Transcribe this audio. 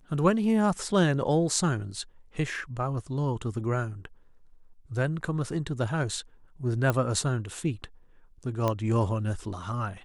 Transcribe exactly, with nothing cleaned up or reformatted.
And when he hath slain all sounds, Hish boweth low to the ground. Then cometh into the house, with never a sound of feet, the god Yohoneth Lahai.